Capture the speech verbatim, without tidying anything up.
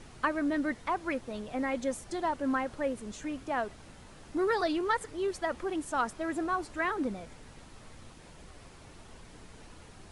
I remembered everything, and I just stood up in my place and shrieked out, "Marilla, you mustn't use that pudding sauce. There was a mouse drowned in it."